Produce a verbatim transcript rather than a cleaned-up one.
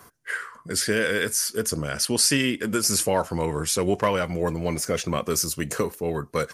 It's it's it's a mess. We'll see. This is far from over, so we'll probably have more than one discussion about this as we go forward. But